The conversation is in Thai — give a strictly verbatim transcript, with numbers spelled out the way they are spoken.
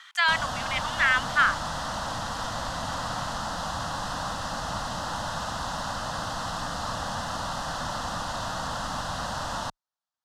เจอหนูอยู่ในห้องน้ำค่ะ